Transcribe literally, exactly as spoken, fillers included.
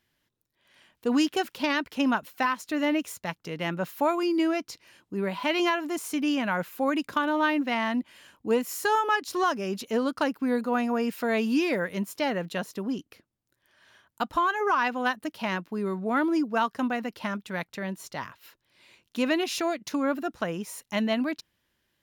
The week of camp came up faster than expected, and before we knew it, we were heading out of the city in our Ford Econoline van with so much luggage it looked like we were going away for a year instead of just a week. Upon arrival at the camp, we were warmly welcomed by the camp director and staff, given a short tour of the place, and then were